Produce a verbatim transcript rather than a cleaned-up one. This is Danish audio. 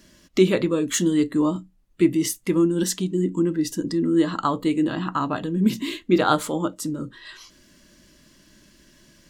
det her, det var jo ikke sådan noget, jeg gjorde bevidst. Det var jo noget, der skete nede i underbevidstheden. Det er noget, jeg har afdækket, når jeg har arbejdet med mit, mit eget forhold til mad.